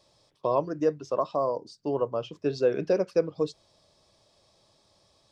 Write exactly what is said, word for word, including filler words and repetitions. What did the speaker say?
فعمرو دياب بصراحة أسطورة ما شُفتش زيّه، أنت إيه رأيك في تامر حسني؟